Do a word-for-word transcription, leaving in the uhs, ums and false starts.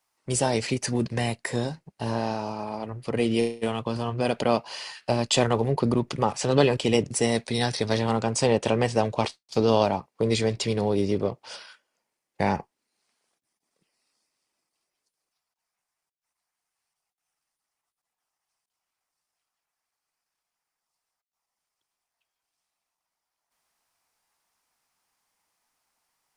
Mi sa i Fleetwood Mac, eh, non vorrei dire una cosa non vera, però eh, c'erano comunque gruppi, ma se non sbaglio anche i Led Zeppelin, altri che facevano canzoni letteralmente da un quarto d'ora, quindici venti minuti, tipo. Eh,